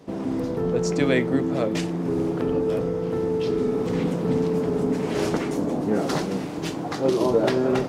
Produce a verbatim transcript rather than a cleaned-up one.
Let's do a group hug. I love that. Yeah. Hug all that.